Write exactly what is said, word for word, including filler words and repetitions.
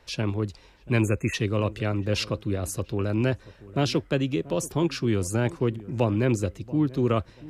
sem, hogy nemzetiség alapján beskatujázható lenne, mások pedig épp azt hangsúlyozzák, hogy van nemzeti kultúra,